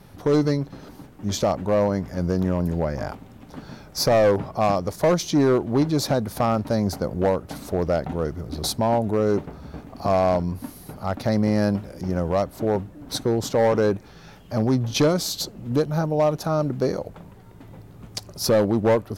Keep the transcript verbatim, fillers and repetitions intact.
improving, you stop growing, and then you're on your way out. So uh, the first year, we just had to find things that worked for that group. It was a small group. Um, I came in, you know, right before school started, and we just didn't have a lot of time to build. So we worked with